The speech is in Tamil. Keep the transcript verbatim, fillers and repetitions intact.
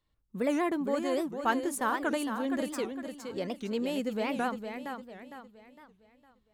விளையாடும் போது பந்து சாக்கடையில் விழுந்துருச்சு. எனக்கு இனிமே இது வேண்டாம் வேண்டாம் வேண்டாம் வேண்டாம்.